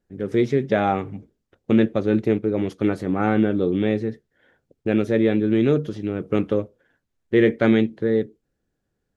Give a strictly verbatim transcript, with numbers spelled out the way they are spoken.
El oficio ya con el paso del tiempo, digamos con las semanas, los meses, ya no serían diez minutos, sino de pronto directamente